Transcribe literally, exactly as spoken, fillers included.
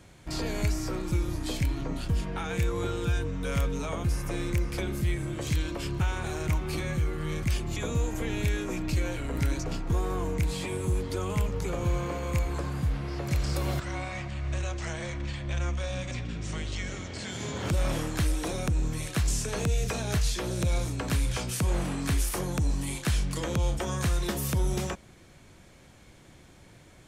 Solution, I will end up lost in confusion. I don't care if you really care, as long as you don't go. So I cry and I pray and I beg for you to love me, love me. Say that you love me, fool me, fool me, go on and fool me.